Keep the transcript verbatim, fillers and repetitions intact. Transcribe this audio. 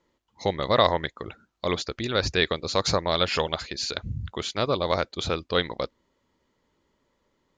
Homme varahommikul alustab Ilves teekonda Saksamaale Schonachisse, kus nädalavahetusel toimuvad